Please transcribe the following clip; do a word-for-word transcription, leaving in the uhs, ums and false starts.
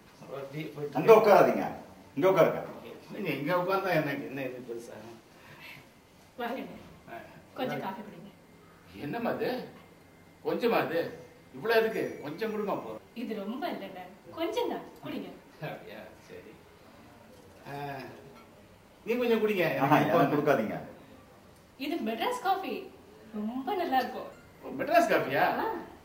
அங்க உட்காராதீங்க, இங்க உட்காருங்க. நீங்க இங்க உட்கார்ந்தா எனக்கு என்ன இது பெருசா? கொஞ்சம் காஃபி குடிங்க. என்னம்மா அது? கொஞ்சமா அது? இவ்வளவு இருக்கு, கொஞ்சம் குடுமா போறோம். இது ரொம்ப இல்லைங்க, கொஞ்சம் தான் குடிங்க. அப்படியா? சரி, நீ கொஞ்சம் குடிங்க. எனக்கு கொடுக்காதீங்க. இது மெட்ராஸ் காஃபி, ரொம்ப நல்லா இருக்கும். மெட்ராஸ் காஃபியா?